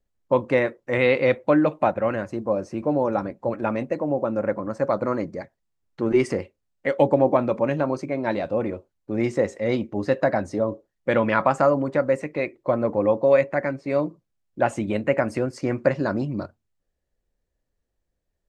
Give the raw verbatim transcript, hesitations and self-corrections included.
Porque eh, es por los patrones, así, pues así como la, me- co- la mente como cuando reconoce patrones ya. Tú dices, eh, o como cuando pones la música en aleatorio, tú dices, hey, puse esta canción, pero me ha pasado muchas veces que cuando coloco esta canción, la siguiente canción siempre es la misma.